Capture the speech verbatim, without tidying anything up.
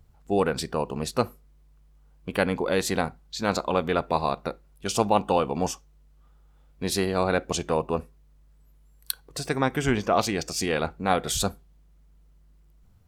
vuoden sitoutumista, mikä niin kuin ei sinä, sinänsä ole vielä paha, että jos on vain toivomus, niin siihen on helppo sitoutua. Mutta sitten kun mä kysyin sitä asiasta siellä näytössä,